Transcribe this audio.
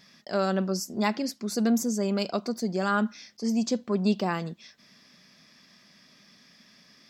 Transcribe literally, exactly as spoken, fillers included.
nebo nějakým způsobem se zajímají o to, co dělám, co se týče podnikání.